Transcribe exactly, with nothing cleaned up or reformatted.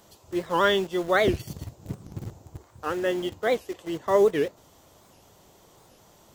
behind your waist, and then you'd basically hold it